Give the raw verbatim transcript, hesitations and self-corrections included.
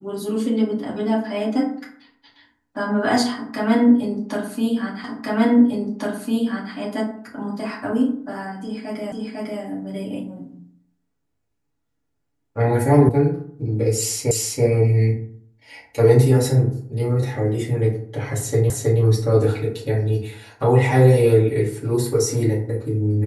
والظروف اللي بتقابلها في حياتك. فما بقاش ح- كمان الترفيه عن ح- كمان الترفيه عن حياتك متاح قوي، فدي حاجة دي حاجة مضايقاني. أنا فاهم بس آم، طب انتي مثلا ليه ما بتحاوليش انك تحسني تحسني مستوى دخلك؟ يعني اول حاجة هي ال- الفلوس وسيلة، لكن